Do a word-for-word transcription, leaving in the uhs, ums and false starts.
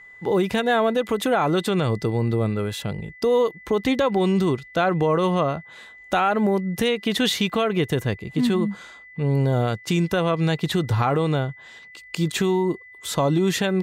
ওইখানে আমাদের প্রচুর আলোচনা হতো বন্ধু বান্ধবের সঙ্গে। তো প্রতিটা বন্ধুর তার বড় হওয়া, তার মধ্যে কিছু শিকড় গেঁথে থাকে, কিছু চিন্তা ভাবনা, কিছু ধারণা, কিছু সলিউশন